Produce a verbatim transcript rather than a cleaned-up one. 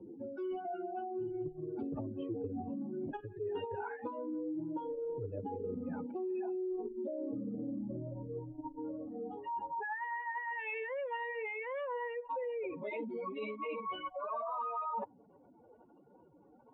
I promise you that the day I die, you'll never leave me out there. Baby, when you need me, oh.